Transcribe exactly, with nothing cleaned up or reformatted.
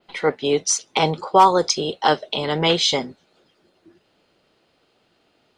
attributes and quality of animation.